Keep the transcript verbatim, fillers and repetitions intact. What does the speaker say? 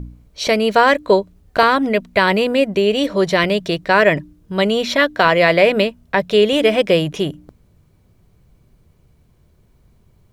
शनिवार को, काम निपटाने में देरी हो जाने के कारण, मनीषा कार्यालय में, अकेली रह गई थी.